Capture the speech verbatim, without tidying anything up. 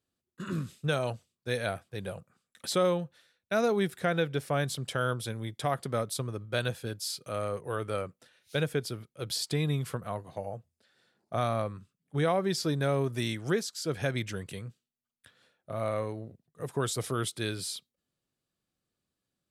No, they, uh, they don't. So now that we've kind of defined some terms and we talked about some of the benefits uh, or the benefits of abstaining from alcohol, um, we obviously know the risks of heavy drinking. Uh, of course, the first is